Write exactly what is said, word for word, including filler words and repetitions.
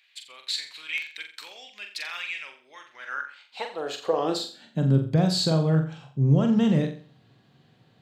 books, including the Gold Medallion Award winner Hitler's Cross and the bestseller One Minute